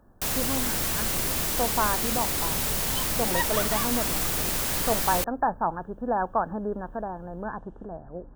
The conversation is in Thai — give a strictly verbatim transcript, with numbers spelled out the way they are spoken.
ที่ให้หาโซฟาที่บอกไปส่งเรฟเฟอเรนซ์ได้ให้หมดเลยส่งไปตั้งแต่สองอาทิตย์ที่แล้วก่อนให้บีฟนักแสดงในเมื่ออาทิตย์ที่แล้ว